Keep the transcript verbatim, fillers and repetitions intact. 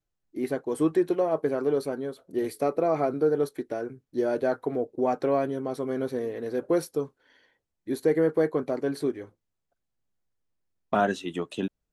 y sacó su título a pesar de los años. Y está trabajando en el hospital, lleva ya como cuatro años más o menos en, en ese puesto. ¿Y usted qué me puede contar del suyo? Parce, yo que